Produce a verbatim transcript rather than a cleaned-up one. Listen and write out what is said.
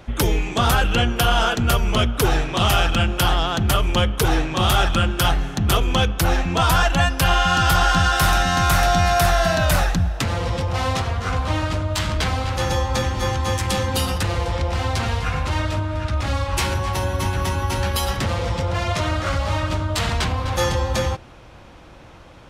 ಕುಮಾರಣ್ಣ ನಮ್ಮ ಕುಮಾರಣ್ಣ ನಮ್ಮ ಕುಮಾರಣ್ಣ ನಮ್ಮ ಕುಮಾರಣ್ಣ